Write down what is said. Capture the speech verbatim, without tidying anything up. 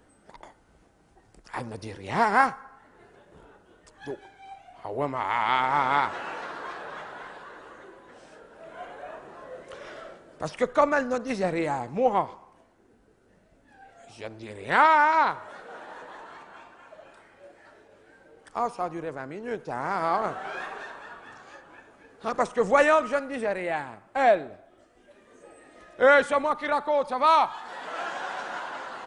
المدير يا هو ma parce que comme elle ne disait rien, moi je ne dis rien. Ah, ça a duré vingt minutes, hein, hein, parce que voyant que je ne disais rien, elle, eh, c'est moi qui raconte, ça va?